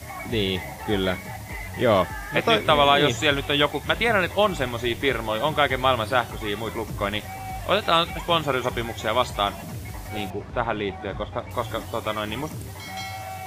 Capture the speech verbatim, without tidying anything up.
Niin, kyllä. Joo. Et no nyt tavallaan niin. Jos siellä nyt on joku... Mä tiedän, että on semmosia firmoja, on kaiken maailman sähköisiä ja muita lukkoja, niin otetaan sponsorisopimuksia vastaan niinku tähän liittyen, koska, koska tota noin, niin musta